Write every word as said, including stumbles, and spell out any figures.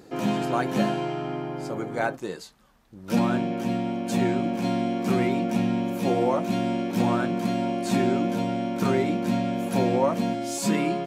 just like that. So we've got this. One, two, three, four. One, two, three, four. C.